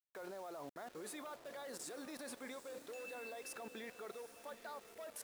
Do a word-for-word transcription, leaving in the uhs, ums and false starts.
करने वाला हूँ मैं। तो इसी बात पे गाइस जल्दी से इस वीडियो पे दो हज़ार लाइक्स कंप्लीट कर दो फटाफट।